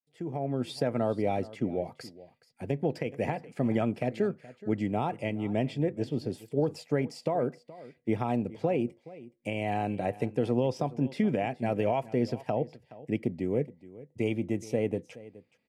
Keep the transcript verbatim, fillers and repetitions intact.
two homers, seven R B Is, two walks. I think we'll take that from a young catcher, would you not? And you mentioned it, this was his fourth straight start behind the plate, and I think there's a little something to that. Now, the off days have helped that he could do it. Davey did say that